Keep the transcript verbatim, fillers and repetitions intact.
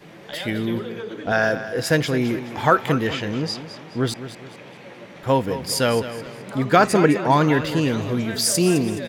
to uh, essentially heart conditions, res- COVID. So you've got somebody on your team who you've seen